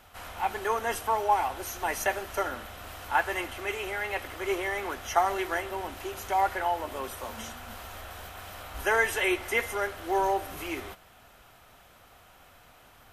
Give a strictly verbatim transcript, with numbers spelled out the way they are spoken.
I've been doing this for a while. This is my seventh term. I've been in committee hearing after committee hearing with Charlie Rangel and Pete Stark and all of those folks. There's a different world view.